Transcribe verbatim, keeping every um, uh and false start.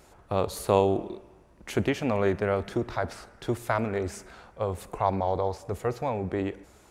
Uh, so traditionally, there are two types, two families of crop models. The first one would be